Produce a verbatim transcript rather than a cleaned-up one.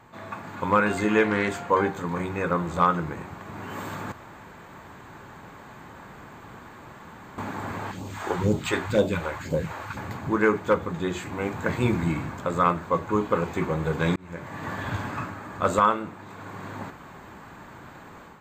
हमारे ज़िले में इस पवित्र महीने रमज़ान में वो बहुत चिंताजनक है। पूरे उत्तर प्रदेश में कहीं भी अजान पर कोई प्रतिबंध नहीं है। अजान